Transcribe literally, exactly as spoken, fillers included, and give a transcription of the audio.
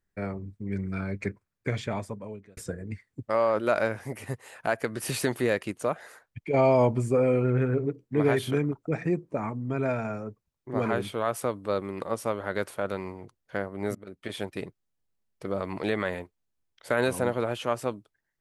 آه، من آه، كانت تعشى عصب اول جلسه يعني. اه لا كانت بتشتم فيها اكيد صح. اه بالظبط. رجعت محاش نامت صحيت عماله تولول. محاش العصب من اصعب الحاجات فعلا بالنسبه للبيشنتين، تبقى مؤلمه يعني. بس احنا لسه اه هناخد حشو عصب